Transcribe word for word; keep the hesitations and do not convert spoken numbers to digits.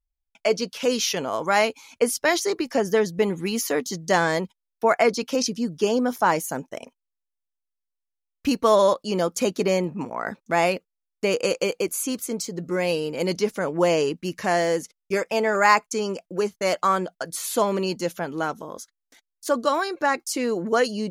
educational, right? Especially because there's been research done for education. If you gamify something, people, you know, take it in more, right? They, it, it seeps into the brain in a different way because you're interacting with it on so many different levels. So going back to what you